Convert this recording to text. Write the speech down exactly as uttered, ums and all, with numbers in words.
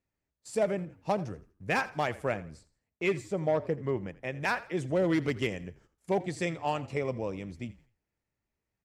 seven hundred. That, my friends, is some market movement. And that is where we begin, focusing on Caleb Williams, the